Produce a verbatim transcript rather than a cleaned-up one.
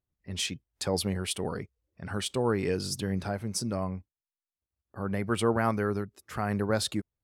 and she tells me her story. And her story is during Typhoon Sindong, her neighbors are around there. They're trying to rescue